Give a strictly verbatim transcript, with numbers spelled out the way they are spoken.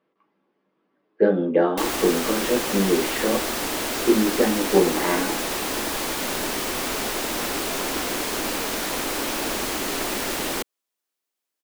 Gần đó cũng có rất nhiều shop kinh doanh quần áo.